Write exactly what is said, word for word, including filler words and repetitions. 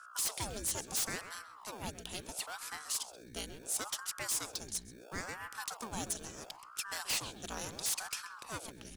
So insert the frame and read the paper through first, then sentence by sentence, while I repeated the words aloud to make sure that I understood him perfectly.